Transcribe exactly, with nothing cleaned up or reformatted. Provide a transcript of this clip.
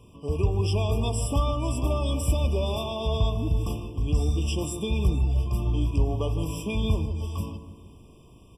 Róże na stolu z brojem sada, ljubi čez dim i ljubavni film.